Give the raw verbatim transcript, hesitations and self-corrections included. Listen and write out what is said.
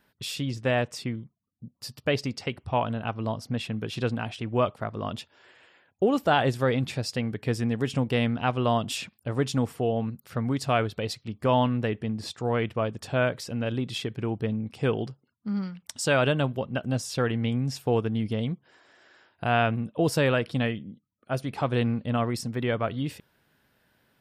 she's there to to basically take part in an Avalanche mission, but she doesn't actually work for Avalanche. All of that is very interesting because in the original game, Avalanche, original form from Wutai was basically gone. They'd been destroyed by the Turks and their leadership had all been killed. Mm-hmm. So I don't know what that necessarily means for the new game. Um, also, like, you know, as we covered in, in our recent video about Yuffie,